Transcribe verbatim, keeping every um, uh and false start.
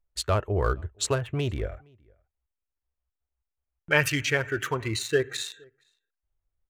dot org slash media. Matthew chapter twenty-six.